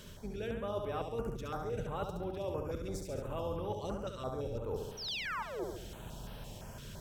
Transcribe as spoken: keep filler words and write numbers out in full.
ઇંગ્લેન્ડમાં વ્યાપક જાહેર હાથમોજા વગરની સ્પર્ધાઓનો અંત આવ્યો હતો.